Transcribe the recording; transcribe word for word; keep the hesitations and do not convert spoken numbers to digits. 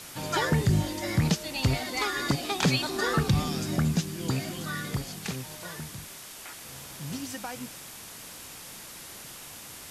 Diese beiden